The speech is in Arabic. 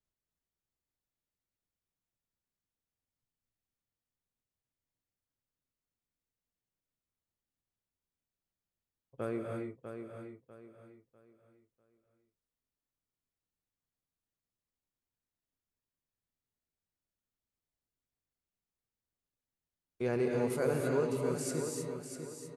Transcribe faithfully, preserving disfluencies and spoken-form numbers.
ايوه ايوه ايوه ايوه ايوه ايوه ايوه يعني هو فعلا دلوقتي الست